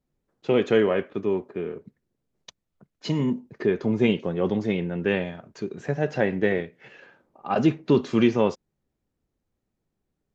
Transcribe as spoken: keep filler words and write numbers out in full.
저희 저희 와이프도 그 친 그 동생이 있거든요. 여동생이 있는데 두 세 살 차이인데 아직도 둘이서